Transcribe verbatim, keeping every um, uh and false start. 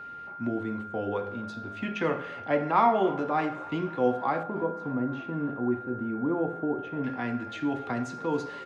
moving forward into the future. And now that I think of, I forgot to mention with the Wheel of Fortune and the Two of Pentacles,